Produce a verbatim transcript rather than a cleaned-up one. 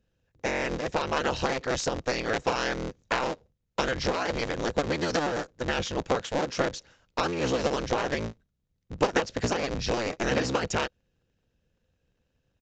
And if I'm on a hike or something, or if I'm out on a drive even, like when we do the, the national parks road trips, I'm usually the one driving, but that's because I enjoy it, and it is my time.